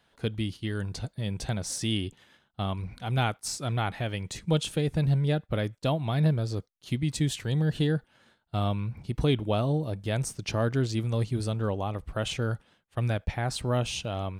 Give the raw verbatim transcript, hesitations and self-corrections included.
could be here in t- in Tennessee. Um, I'm not I'm not having too much faith in him yet, but I don't mind him as a Q B two streamer here. Um, he played well against the Chargers, even though he was under a lot of pressure from that pass rush. Um,